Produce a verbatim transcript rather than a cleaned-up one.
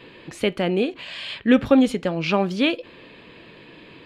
cette année. Le premier, c'était en janvier.